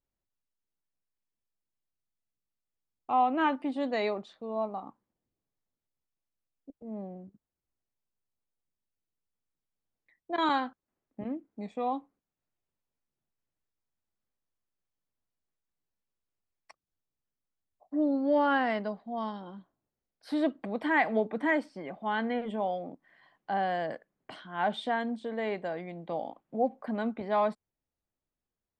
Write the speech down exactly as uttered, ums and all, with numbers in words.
哦，那必须得有车了。嗯，那嗯，你说户外的话，其实不太，我不太喜欢那种呃爬山之类的运动，我可能比较